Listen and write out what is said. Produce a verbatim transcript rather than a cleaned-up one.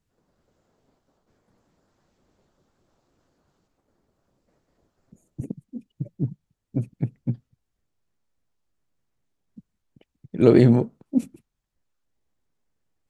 Lo mismo.